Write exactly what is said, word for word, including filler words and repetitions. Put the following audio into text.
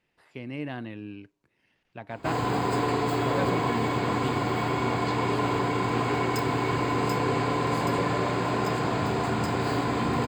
generan el, la catástrofe.